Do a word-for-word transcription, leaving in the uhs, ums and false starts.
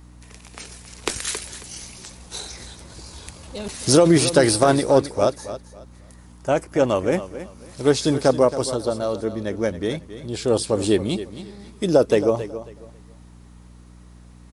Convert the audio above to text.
Zrobił się tak zwany odkład, tak, pionowy. Roślinka była posadzona odrobinę głębiej niż rosła w ziemi i dlatego